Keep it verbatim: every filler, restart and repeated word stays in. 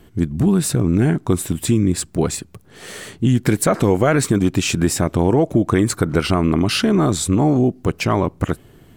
відбулися в неконституційний спосіб. І тридцятого вересня дві тисячі десятого року українська державна машина знову почала працювати.